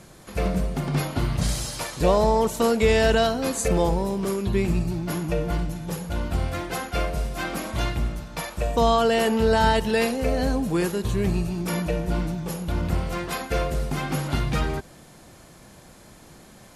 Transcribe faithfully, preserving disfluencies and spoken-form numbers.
Don't forget a small moonbeam falling lightly with a dream.